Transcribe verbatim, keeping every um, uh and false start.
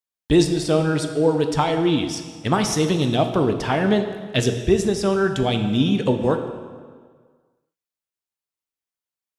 Business owners or retirees, am I saving enough for retirement? As a business owner, do I need a work